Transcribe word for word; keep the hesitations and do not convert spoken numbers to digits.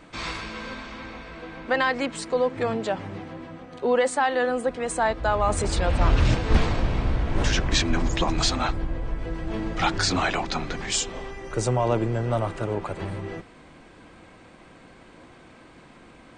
Ben adli psikolog Yonca. Uğur Eser'le aranızdaki vesayet davası için atandım. Çocuk bizimle mutlu, anlasana. Bırak kızın aile ortamında büyüsün. Kızımı alabilmemin anahtarı o kadar.